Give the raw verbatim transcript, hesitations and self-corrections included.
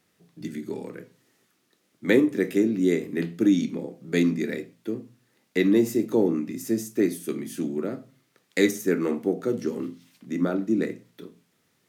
di vigore, mentre che egli è nel primo ben diretto e nei secondi se stesso misura, esser non può cagion di mal diletto.